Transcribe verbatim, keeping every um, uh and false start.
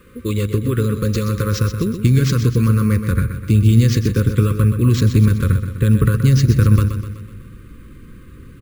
Punya tubuh dengan panjang antara satu hingga satu koma enam meter, tingginya sekitar delapan puluh sentimeter, dan beratnya sekitar empat